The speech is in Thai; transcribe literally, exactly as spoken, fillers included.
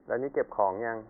แล้วนี่เก็บของยัง